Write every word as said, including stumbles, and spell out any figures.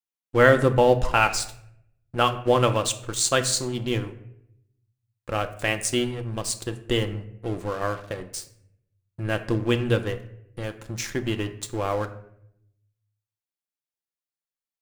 Where the ball passed, not one of us precisely knew, but I fancy it must have been over our heads, and that the wind of it may have contributed to our